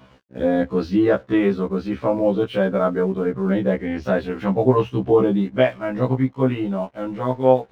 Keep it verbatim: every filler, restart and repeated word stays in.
eh, così atteso, così famoso, eccetera, abbia avuto dei problemi tecnici. Sai, c'è un po' quello stupore di, beh, ma è un gioco piccolino, è un gioco